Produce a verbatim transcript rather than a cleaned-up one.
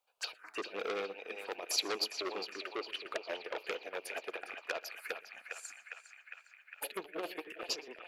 den äh, Informationsbogen Bluthochdruck eingebaut werden, und sie hatte dann dazu führen. Auf dem Hof wird die